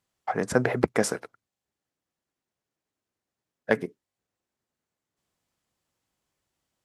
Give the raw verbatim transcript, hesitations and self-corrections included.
الإنسان بيحب الكسل. أكيد.